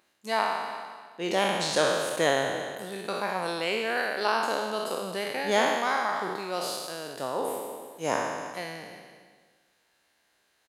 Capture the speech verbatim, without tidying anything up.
Ja. Wil je daar eens over vertellen? Dus ik ook haar aan de leder laten om dat te ontdekken. Ja. Maar, maar goed, die was uh, doof. Ja. En